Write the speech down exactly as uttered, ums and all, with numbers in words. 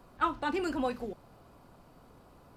เอ้าตอนที่มึงขโมยกู